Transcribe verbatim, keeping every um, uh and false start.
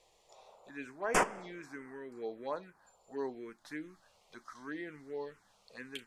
It is widely used in World War One, World War Two, the Korean War, and the